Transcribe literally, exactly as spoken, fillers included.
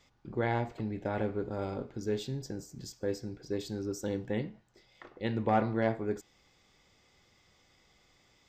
graph can be thought of with uh, position, since displacement and position is the same thing. And the bottom graph of